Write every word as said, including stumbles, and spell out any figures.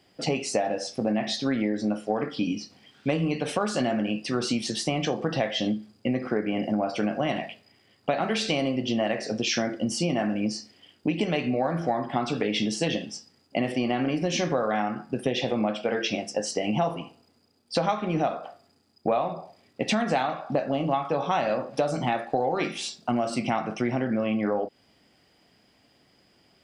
take status for the next three years in the Florida Keys, making it the first anemone to receive substantial protection in the Caribbean and Western Atlantic. By understanding the genetics of the shrimp and sea anemones, we can make more informed conservation decisions, and if the anemones and the shrimp are around, the fish have a much better chance at staying healthy. So how can you help? Well, it turns out that landlocked Ohio doesn't have coral reefs, unless you count the three hundred million year old